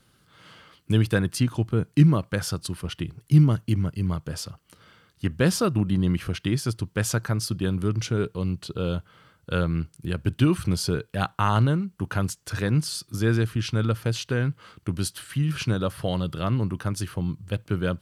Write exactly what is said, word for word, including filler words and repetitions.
Nämlich deine Zielgruppe immer besser zu verstehen. Immer, immer, immer besser. Je besser du die nämlich verstehst, desto besser kannst du deren Wünsche und äh, ähm, ja, Bedürfnisse erahnen. Du kannst Trends sehr, sehr viel schneller feststellen. Du bist viel schneller vorne dran und du kannst dich vom Wettbewerb